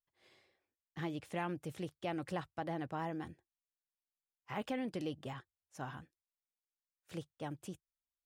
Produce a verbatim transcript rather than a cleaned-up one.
Han gick fram till flickan och klappade henne på armen. Här kan du inte ligga, sa han. Flickan tittade